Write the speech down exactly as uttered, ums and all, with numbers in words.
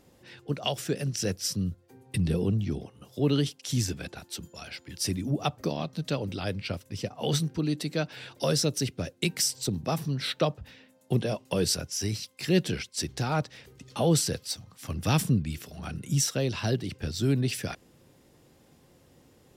Und auch für Entsetzen in der Union. Roderich Kiesewetter zum Beispiel, C D U-Abgeordneter und leidenschaftlicher Außenpolitiker, äußert sich bei X zum Waffenstopp und er äußert sich kritisch. Zitat: Die Aussetzung von Waffenlieferungen an Israel halte ich persönlich für